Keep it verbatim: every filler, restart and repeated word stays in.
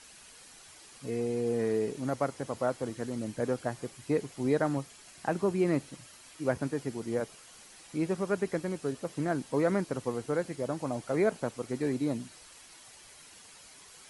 eh, una parte para poder actualizar el inventario, cada vez que pusie- pudiéramos, algo bien hecho y bastante seguridad. Y eso fue prácticamente mi proyecto final. Obviamente los profesores se quedaron con la boca abierta porque ellos dirían,